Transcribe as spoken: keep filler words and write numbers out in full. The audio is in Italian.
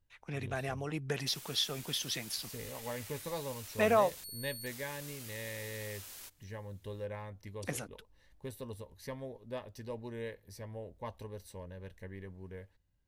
quindi giusto. Rimaniamo liberi su questo, in questo senso. Sì, no, guarda, in questo caso non sono Però... né, né vegani né diciamo intolleranti, cose. Esatto. Questo lo so, siamo da, ti do pure, siamo quattro persone per capire pure